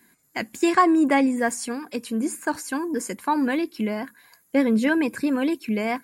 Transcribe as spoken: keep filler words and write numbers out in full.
La pyramidalisation est une distorsion de cette forme moléculaire vers une géométrie moléculaire